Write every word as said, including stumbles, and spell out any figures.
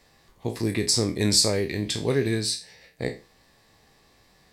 hopefully get some insight into what it is. Hey,